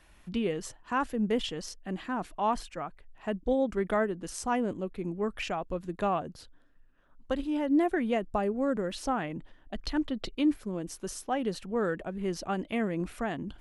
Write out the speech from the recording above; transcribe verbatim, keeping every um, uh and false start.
Diaz, half ambitious and half awestruck, had bold regarded the silent-looking workshop of the gods, but he had never yet by word or sign attempted to influence the slightest word of his unerring friend.